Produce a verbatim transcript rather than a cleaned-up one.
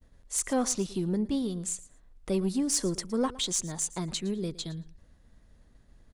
Scarcely human beings, they were useful to voluptuousness and to religion.